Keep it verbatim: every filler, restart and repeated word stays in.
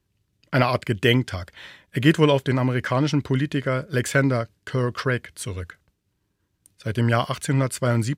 Eine Art Gedenktag. Er geht wohl auf den amerikanischen Politiker Alexander Curr Craig zurück. Seit dem Jahr achtzehnhundertzweiundsiebzig